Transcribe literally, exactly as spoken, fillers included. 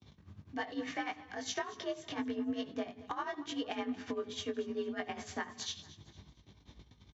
But in fact, a strong case can be made that all G M food should be labeled as such.